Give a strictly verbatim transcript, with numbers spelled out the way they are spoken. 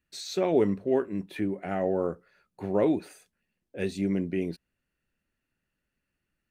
so important to our growth as human beings.